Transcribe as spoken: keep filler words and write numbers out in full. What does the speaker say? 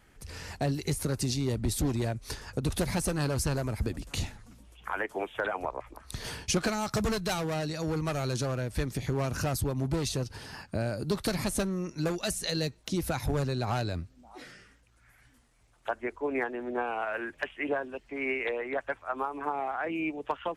الاستراتيجية بسوريا. دكتور حسن أهلا وسهلا، مرحبا بك. عليكم السلام والرحمة. شكرا على قبول الدعوة لأول مرة على جوهرة اف ام في حوار خاص ومباشر. دكتور حسن، لو أسألك كيف أحوال العالم؟ قد يكون يعني من الأسئلة التي يقف أمامها أي متخصص